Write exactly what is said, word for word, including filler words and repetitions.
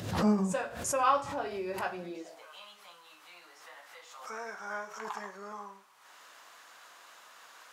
Oh. So, so I'll tell you, having used it, anything you do is beneficial. I, I, I think, um,